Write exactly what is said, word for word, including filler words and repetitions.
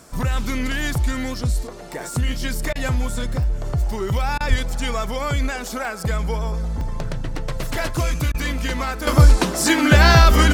Правда-нрийское мужество, космическая музыка вплывает в деловой наш разговор. В какой-то дымке матовой земля вылетает.